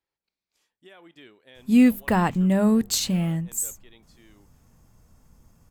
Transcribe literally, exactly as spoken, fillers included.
Yeah, we do. And you've got no chance.